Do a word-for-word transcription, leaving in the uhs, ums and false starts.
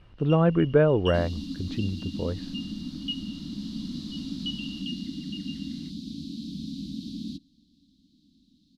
The library bell rang, continued the voice.